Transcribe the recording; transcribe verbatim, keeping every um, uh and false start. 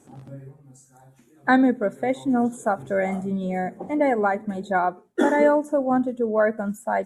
I'm a professional software engineer and I like my job, but I also wanted to work on side